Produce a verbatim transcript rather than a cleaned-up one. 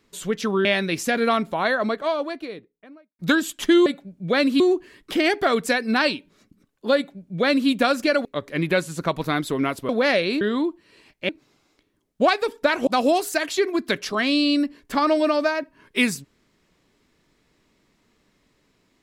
switcheroo and they set it on fire. I'm like, oh, wicked. And like, there's two, like, when he campouts at night, like when he does get away, okay, and he does this a couple times, so I'm not supposed to away. And why the, that whole, the whole section with the train tunnel and all that is